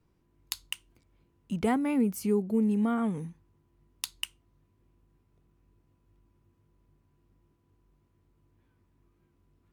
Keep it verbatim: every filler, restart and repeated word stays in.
Ìdámẹ́rin tí ogún ní márùn-ún.